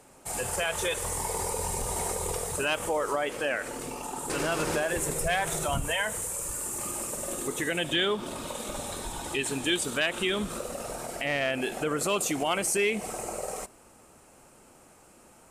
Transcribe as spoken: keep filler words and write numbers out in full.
attach it to that port right there. So now that that is attached on there, what you're gonna do is induce a vacuum, and the results you want to see